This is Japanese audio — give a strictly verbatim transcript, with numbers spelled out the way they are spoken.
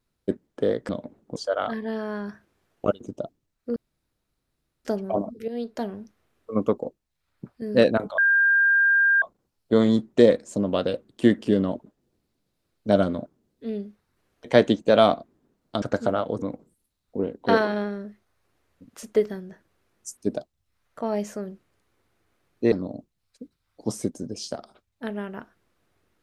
言って、の、こうしたあら、ら、割れてた。うったのあの、病院行ったの？そのとこ。で、うん。なんか、病院行って、その場で、救急の奈良の、うん。帰ってきたら、あの肩うん。からおの、これ、これ、ああ、つってたんだ。つってた。かわいそうに。で、あの、骨折でした。あらら。